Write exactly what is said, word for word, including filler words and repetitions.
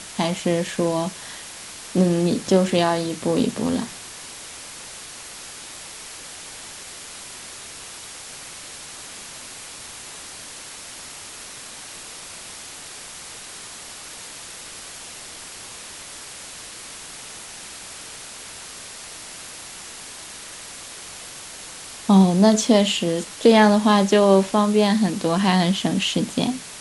还是说嗯，你就是要一步一步来？哦，那确实，这样的话就方便很多，还很省时间。